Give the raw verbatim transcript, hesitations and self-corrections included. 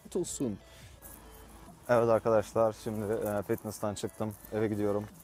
Olsun. Evet arkadaşlar, şimdi fitness'tan çıktım, eve gidiyorum.